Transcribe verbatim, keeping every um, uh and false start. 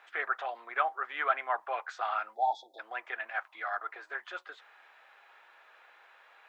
newspaper told him we don't review any more books on Washington, Lincoln, and F D R because they're just as